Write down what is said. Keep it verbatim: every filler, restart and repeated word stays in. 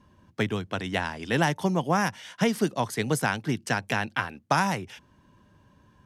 ไปโดยปริยายหลายๆคนบอกว่าให้ฝึกออกเสียงภาษาอังกฤษจากการอ่านป้าย